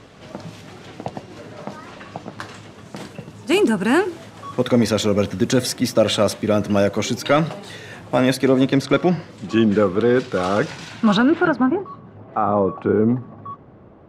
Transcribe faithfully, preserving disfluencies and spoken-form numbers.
Dzień dobry. Podkomisarz Robert Dyczewski, starsza aspirant Maja Koszycka. Pan jest kierownikiem sklepu? Dzień dobry, tak. Możemy porozmawiać? A o czym?